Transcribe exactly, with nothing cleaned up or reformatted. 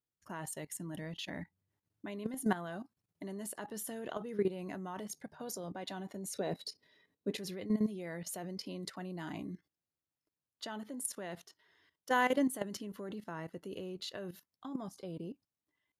classics, and literature. My name is Mello, and in this episode I'll be reading A Modest Proposal by Jonathan Swift, which was written in the year seventeen twenty-nine. Jonathan Swift died in seventeen forty-five at the age of almost eighty.